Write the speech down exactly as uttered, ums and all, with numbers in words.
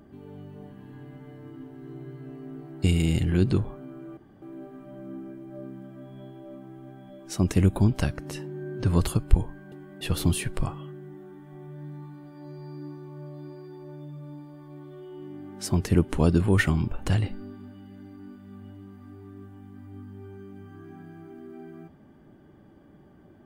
et le dos. Sentez le contact de votre peau sur son support. Sentez le poids de vos jambes étalées.